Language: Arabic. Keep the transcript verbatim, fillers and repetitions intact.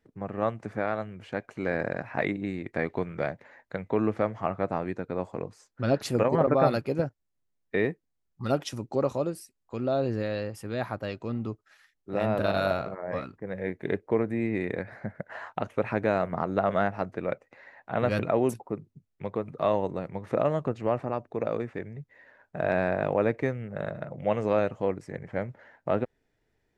اتمرنت فعلا بشكل حقيقي تايكوندو يعني. كان كله فاهم حركات عبيطة كده وخلاص. مالكش في برغم ان الكورة ده بقى على كان كده؟ ايه. مالكش في الكورة خالص، كلها زي سباحة تايكوندو يعني لا انت؟ لا لا أنا يمكن الكورة دي اكتر حاجة معلقة معايا لحد دلوقتي. انا في بجد؟ الاول كنت ما كنت اه والله ما كنت في الاول انا كنتش بعرف العب كورة قوي فاهمني. آه ولكن آه وانا صغير خالص يعني فاهم.